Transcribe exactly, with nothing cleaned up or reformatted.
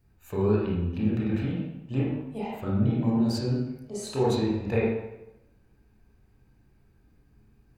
fået en lille bitte pige, Liv, ja. for ni måneder siden, yes. stort set i dag.